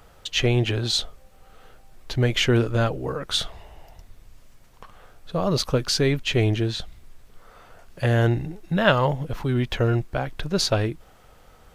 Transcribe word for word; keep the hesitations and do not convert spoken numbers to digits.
changes to make sure that that works. So I'll just click Save Changes, and now if we return back to the site,